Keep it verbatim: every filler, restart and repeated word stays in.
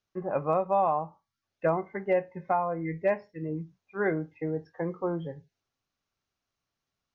And above all, don't forget to follow your destiny through to its conclusion.